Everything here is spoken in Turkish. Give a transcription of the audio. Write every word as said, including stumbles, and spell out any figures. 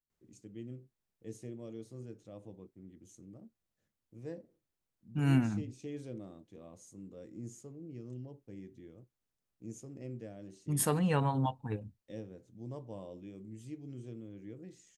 işte benim eserimi arıyorsanız etrafa bakın gibisinden. Ve bu Hmm. şey, şey üzerine anlatıyor aslında. İnsanın yanılma payı diyor. İnsanın en değerli şeyi İnsanın diyor. yanılma payı. Evet, buna bağlıyor. Müziği bunun üzerine örüyor ve